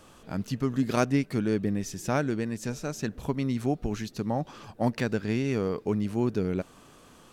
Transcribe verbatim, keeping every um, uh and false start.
un petit peu plus gradé que le B N S S A. Le B N S S A, c'est le premier niveau pour justement encadrer euh, au niveau de la